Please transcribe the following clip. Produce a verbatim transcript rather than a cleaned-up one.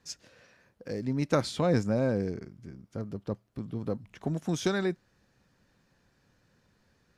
é, limitações, né, da, da, da, de como funciona ele